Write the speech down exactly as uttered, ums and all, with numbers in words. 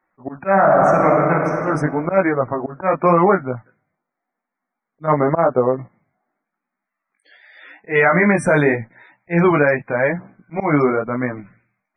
Facultad, hacer la rentar el sector secundario, la facultad, todo de vuelta. No, me mata, boludo. Eh, a mí me sale, es dura esta, ¿eh? Muy dura también.